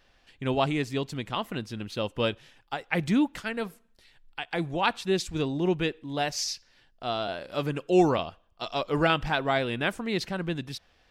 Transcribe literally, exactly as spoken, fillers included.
you know, why he has the ultimate confidence in himself. But I, I do kind of, I, I watch this with a little bit less uh, of an aura uh, around Pat Riley. And that for me has kind of been the dis-